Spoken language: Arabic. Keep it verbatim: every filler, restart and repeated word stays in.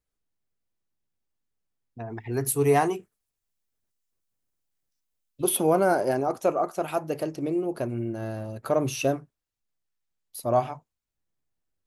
آه، محلات سوري يعني. بص، هو انا يعني اكتر اكتر حد اكلت منه كان آه، كرم الشام، بصراحه.